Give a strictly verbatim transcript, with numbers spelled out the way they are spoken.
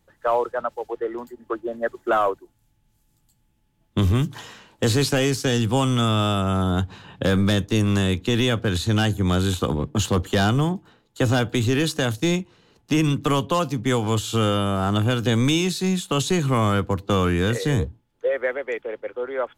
τα όργανα που αποτελούν την οικογένεια του φλάουτου. Mm-hmm. Εσείς θα είστε λοιπόν ε, με την κυρία Περσινάκη μαζί στο, στο πιάνο και θα επιχειρήσετε αυτή την πρωτότυπη, όπως ε, αναφέρετε, μοίηση στο σύγχρονο ρεπερτόριο, έτσι. Ε, βέβαια, βέβαια, το ρεπερτόριο αυτό